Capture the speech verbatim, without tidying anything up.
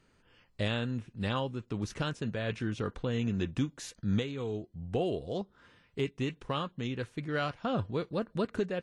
And now that the Wisconsin Badgers are playing in the Duke's Mayo Bowl, it did prompt me to figure out, huh, what what, what could that